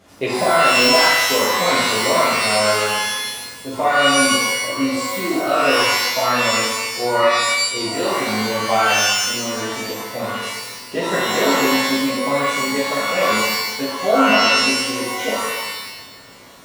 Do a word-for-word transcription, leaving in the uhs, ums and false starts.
If fire only lasts for twenty for one, however, the fire only at least two other farmers or a building nearby in order to get points. Different buildings will be points in different ways. The coal mine gives you a chip.